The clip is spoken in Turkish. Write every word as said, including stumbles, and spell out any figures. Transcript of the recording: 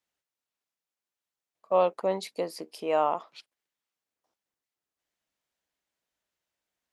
Korkunç gözüküyor.